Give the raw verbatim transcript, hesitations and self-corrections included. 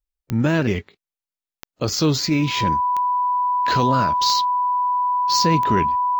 matic, association, collapse, sacred.